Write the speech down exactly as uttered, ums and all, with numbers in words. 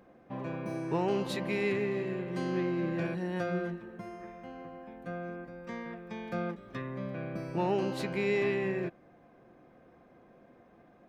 Won't you give me a hand? Won't you give